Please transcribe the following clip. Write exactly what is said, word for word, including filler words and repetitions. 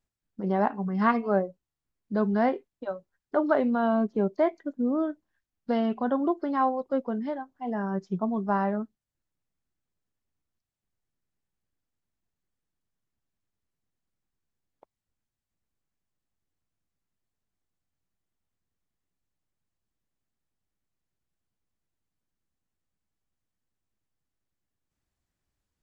Mà nhà bạn có mười hai người, đông đấy, kiểu đông vậy mà kiểu Tết các thứ về có đông đúc với nhau quây quần hết không hay là chỉ có một vài thôi?